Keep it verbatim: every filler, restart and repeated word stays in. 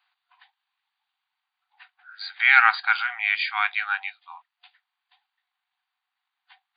сбер расскажи мне еще один анекдот.